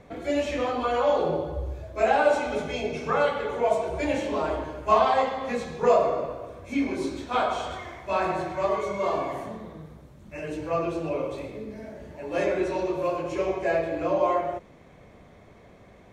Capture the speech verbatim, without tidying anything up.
finish it on my own. But as he was being dragged across the finish line by his brother, he was touched by his brother's love and his brother's loyalty. And later his older brother joked that, you know, our